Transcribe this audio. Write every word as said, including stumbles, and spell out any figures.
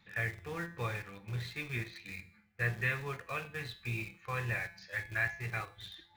had told Poirot mischievously that there would always be foilax at Nasse House.